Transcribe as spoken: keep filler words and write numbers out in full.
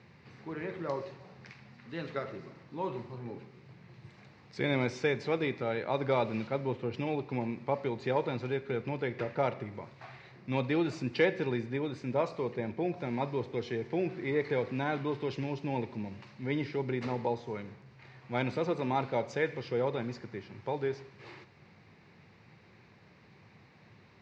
kur ir iekļauti dienas kārtībā. Lūdzu, uz mūsu. Cienījamies sēdes vadītāji, atgādina, ka atbilstoši nolikumam papildus jautājums var iekļaut noteiktā kārtībā. No divdesmit četri līdz divdesmit astotajam punktam atbilstošie punkti ir iekļauti neatbilstoši mūsu nolikumam. Viņi šobrīd nav balsojumi. Vai nu sasaucam ārkārtas sēdi par šo jautājumu izskatīšanu? Paldies!